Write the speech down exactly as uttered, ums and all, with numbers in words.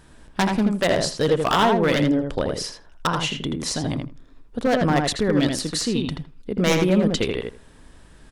I confess that if I were in their place, I should do the same. But let my experiment succeed. It may be imitated.